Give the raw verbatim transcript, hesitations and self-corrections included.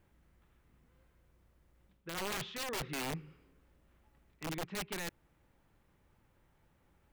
that I want to share with you, and you can take it as